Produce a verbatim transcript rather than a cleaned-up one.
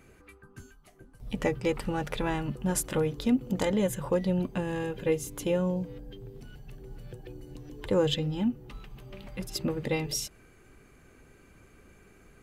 Итак, для этого мы открываем настройки. Далее заходим э, в раздел приложения. Здесь мы выбираем все.